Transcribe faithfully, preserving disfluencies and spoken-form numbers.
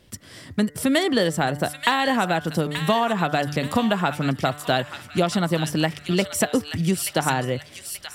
Men för mig blir det så här, så här, är det här värt att ta upp? Var det här verkligen, kom det här från en plats där jag känner att jag måste lä- läxa upp just det här